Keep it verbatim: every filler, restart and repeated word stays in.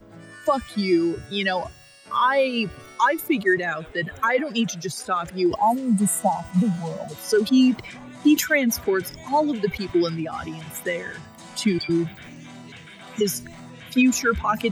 fuck you, you know, I I figured out that I don't need to just stop you, I'll need to stop the world. So he he transports all of the people in the audience there to his future pocket